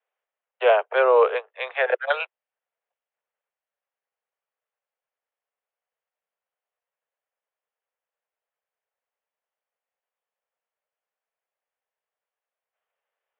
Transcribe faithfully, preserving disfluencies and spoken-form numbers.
Ya, pero en en general